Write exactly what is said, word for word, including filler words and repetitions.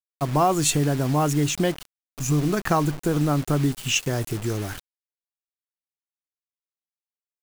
bazı şeylerden vazgeçmek zorunda kaldıklarından tabii ki şikayet ediyorlar.